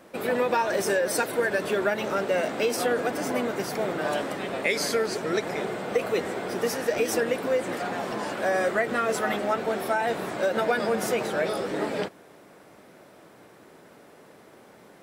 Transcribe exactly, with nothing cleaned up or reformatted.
Mobile is a software that you're running on the Acer. What is the name of this phone? Uh, Acer's Liquid. Liquid. So this is the Acer Liquid. Uh, right now it's running one point five, uh, no one point six, right?